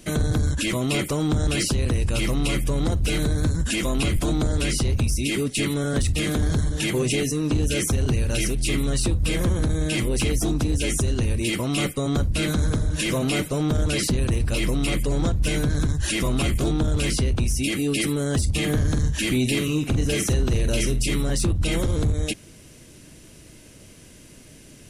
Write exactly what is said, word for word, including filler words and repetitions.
Toma, toma na xereca, toma, toma, toma, toma na xereca. E se eu te machucar, hojezinho desacelera. Se eu te machucar, hojezinho desacelera. E toma, toma, toma, toma na xereca, toma, toma, toma, toma na xereca. E se eu te machucar, hojezinho desacelera. Se eu te machucar.